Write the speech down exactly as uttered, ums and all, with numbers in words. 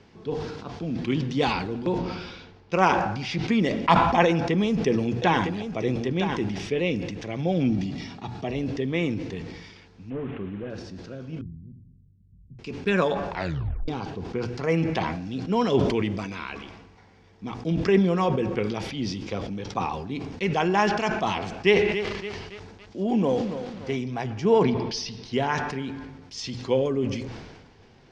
appunto il dialogo tra discipline apparentemente lontane, apparentemente differenti, tra mondi apparentemente molto diversi tra di loro, che però hanno guadagnato per trent'anni non autori banali, ma un premio Nobel per la fisica come Pauli e dall'altra parte uno dei maggiori psichiatri, psicologi